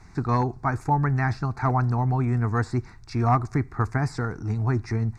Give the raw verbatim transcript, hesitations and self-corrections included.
ago by former National Taiwan Normal University geography professor Lin Huijun